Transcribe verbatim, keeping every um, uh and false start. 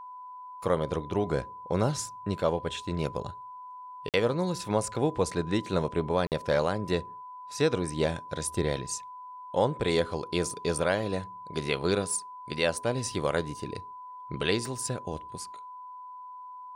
Кроме друг друга, у нас никого почти не было. Я вернулась в Москву после длительного пребывания в Таиланде, все друзья растерялись. Он приехал из Израиля, где вырос, где остались его родители. Близился отпуск.